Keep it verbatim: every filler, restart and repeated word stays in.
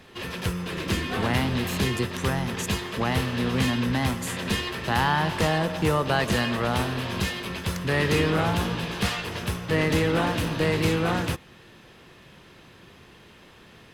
When you feel depressed, when you're in a mess, pack up your bags and run. Baby run, baby run, baby run.